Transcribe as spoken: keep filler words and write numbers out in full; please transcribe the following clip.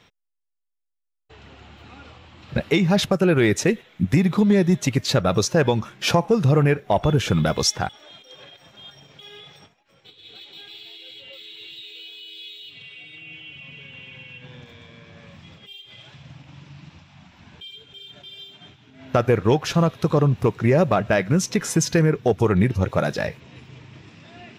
এই হাসপাতালে রয়েছে দীর্ঘমেয়াদী চিকিৎসা ব্যবস্থা এবং সকল ধরনের অপারেশন ব্যবস্থা। তাদের রোগ শনাক্তকরণ প্রক্রিয়া বা ডায়াগনস্টিক সিস্টেমের ওপর নির্ভর করা যায়।